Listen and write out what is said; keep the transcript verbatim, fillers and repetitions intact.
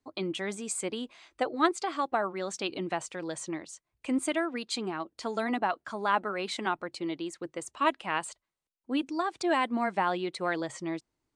in Jersey City that wants to help our real estate investor listeners. Consider reaching out to learn about collaboration opportunities with this podcast. We'd love to add more value to our listeners.